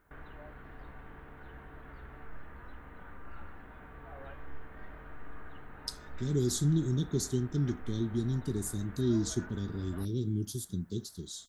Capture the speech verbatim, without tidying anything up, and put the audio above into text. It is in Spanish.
Claro, es un- una cuestión conductual bien interesante y súper arraigada en muchos contextos.